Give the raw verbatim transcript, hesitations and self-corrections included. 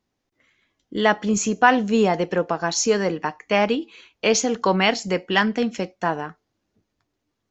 La principal via de propagació del bacteri és el comerç de planta infectada.